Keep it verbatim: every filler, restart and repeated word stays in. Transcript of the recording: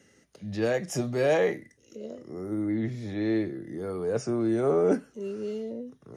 Jack to back? Yeah. Holy shit. Yo, that's what we on? Yeah.